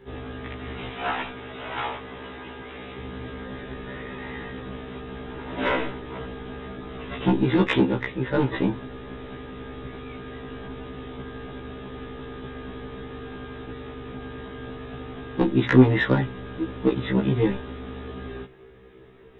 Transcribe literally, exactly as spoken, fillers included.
He's looking, look, he's hunting. Look, he's coming this way. What, what are you doing?